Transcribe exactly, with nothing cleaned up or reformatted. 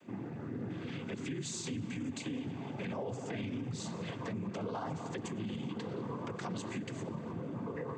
If you see beauty in all things, then the life that you lead becomes beautiful.